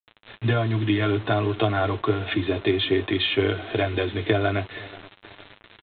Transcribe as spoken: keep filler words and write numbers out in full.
de a nyugdíj előtt álló tanárok fizetését is rendezni kellene.